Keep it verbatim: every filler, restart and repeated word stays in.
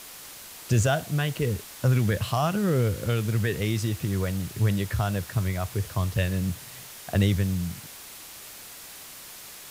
Does that make it a little bit harder or, or a little bit easier for you when when you're kind of coming up with content and and even